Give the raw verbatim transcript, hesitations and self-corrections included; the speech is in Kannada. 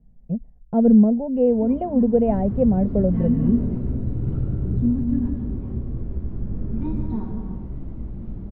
ಅವ್ರ ಮಗುಗೆ ಒಳ್ಳೆ ಉಡುಗೊರೆ ಆಯ್ಕೆ ಮಾಡ್ಕೊಳ್ಳೋದ್ರಲ್ಲಿ